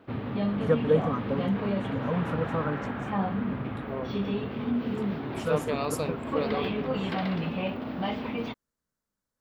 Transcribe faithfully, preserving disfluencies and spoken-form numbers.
ده بدايتي مع الدوري، من اول فريق اتفرج على تشيلسي. مش عارف يعني اصلا الفرقه دوري